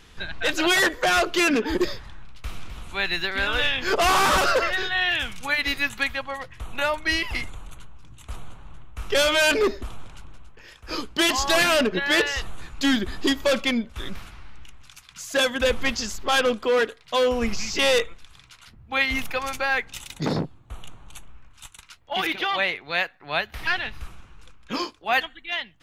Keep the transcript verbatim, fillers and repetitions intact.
It's Weird Falcon! Wait, is it really? Kill him! Oh! Kill him! Wait, he just picked up a... No, me! Kevin! Bitch oh, down! Bitch! Dude, he fucking... severed that bitch's spinal cord. Holy shit! Wait, he's coming back. Oh, he's he jumped! Wait, what? What? Got us! What? He jumped again!